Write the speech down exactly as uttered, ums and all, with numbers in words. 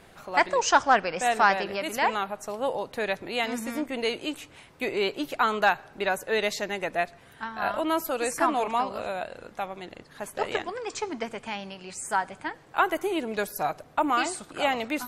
Hətta uşaqlar belə istifadə edə bilər. Heç bir narahatçılığı o törətmir. Yəni sizin gündə ilk ilk anda biraz öyrəşənə qədər. Ondan sonra isə normal davam edir xəstə. Doktor, bunu neçə müddətə təyin edirsiniz adətən? Adətən iyirmi dörd saat. Amma yəni bir